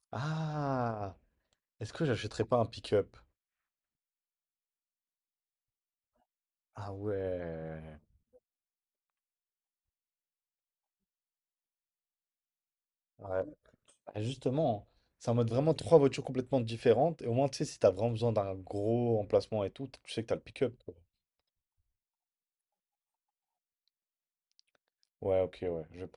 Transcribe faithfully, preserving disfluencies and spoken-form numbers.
Ah! Est-ce que j'achèterais pas un pick-up? Ah ouais. Ouais. Ah, justement, c'est en mode vraiment trois voitures complètement différentes. Et au moins, tu sais, si t'as vraiment besoin d'un gros emplacement et tout, tu sais que t'as le pick-up, quoi. Ouais, ok, ouais. Je